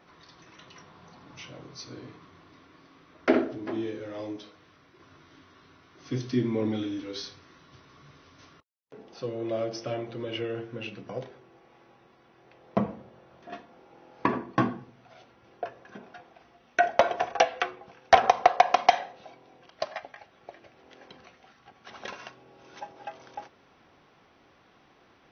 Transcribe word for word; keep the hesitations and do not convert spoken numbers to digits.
which I would say will be around fifteen more milliliters. So now it's time to measure measure the pulp.